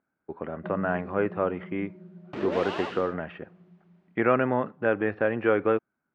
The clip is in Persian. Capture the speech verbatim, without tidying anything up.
بکنم تا ننگ‌های تاریخی دوباره تکرار نشه. ایران ما در بهترین جایگاه